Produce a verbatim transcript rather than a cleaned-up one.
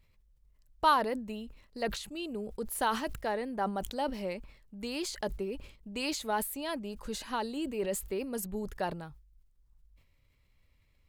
ਭਾਰਤ ਦੀ ਲਕਸ਼ਮੀ ਨੂੰ ਉਤਸ਼ਾਹਤ ਕਰਨ ਦਾ ਮਤਲਬ ਹੈ ਦੇਸ਼ ਅਤੇ ਦੇਸ਼ਵਾਸੀਆਂ ਦੀ ਖੁਸ਼ਹਾਲੀ ਦੇ ਰਸਤੇ ਮਜ਼ਬੂਤ ਕਰਨਾ।